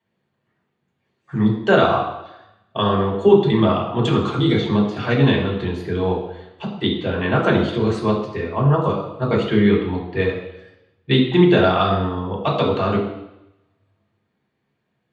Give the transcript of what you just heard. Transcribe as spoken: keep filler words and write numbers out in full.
行ったら、あの、コート今、もちろん鍵が閉まって入れないようになってるんすけど、パッて行ったらね、中に人が座ってて、あれなんか中人いるよと思って、で、行ってみたら、あの、会ったことある